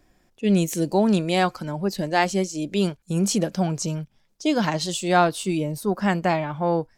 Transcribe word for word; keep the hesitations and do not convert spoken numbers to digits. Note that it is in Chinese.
就你子宫里面可能会存在一些疾病引起的痛经，这个还是需要去严肃看待，然后